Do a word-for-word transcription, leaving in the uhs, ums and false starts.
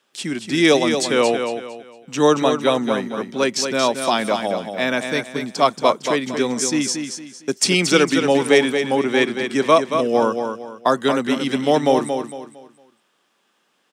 cute a deal until Jordan Montgomery or Blake Snell find a home. And I think when you talk about trading Dylan Cease, the teams that are being motivated motivated to give up more are going to be even more motivated